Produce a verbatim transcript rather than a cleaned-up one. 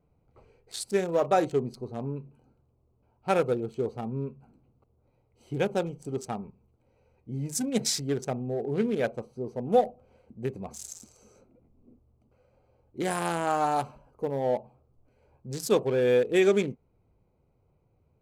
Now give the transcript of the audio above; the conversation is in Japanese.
出演は倍賞美津子さん、原田芳雄さん、平田充さん、泉谷しげるさんも梅宮達夫さんも出てます。いやー、この実はこれ映画見に